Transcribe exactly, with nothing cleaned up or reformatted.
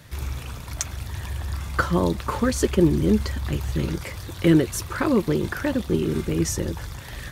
called Corsican mint, I think, and it's probably incredibly invasive.